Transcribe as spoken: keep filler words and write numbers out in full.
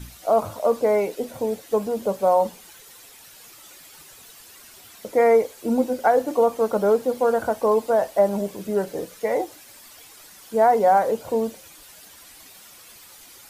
Ach, oké, is goed. Dat doe ik toch wel. Oké, okay, je moet dus uitzoeken wat voor cadeautje je voor haar gaat kopen en hoeveel duur het is, oké? Okay? Ja, ja, is goed.